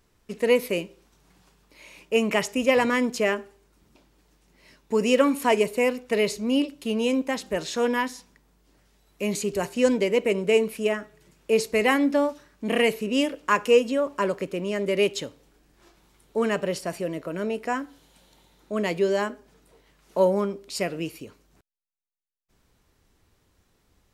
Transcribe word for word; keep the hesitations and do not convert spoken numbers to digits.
trece, en Castilla-La Mancha pudieron fallecer tres mil quinientas personas en situación de dependencia, esperando recibir aquello a lo que tenían derecho, una prestación económica, una ayuda o un servicio.